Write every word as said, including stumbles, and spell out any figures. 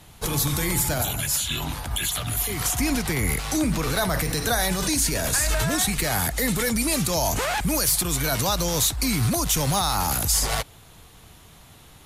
Consultista. Conexión establecida. Extiéndete, un programa que te trae noticias, música, emprendimiento, nuestros graduados y mucho más.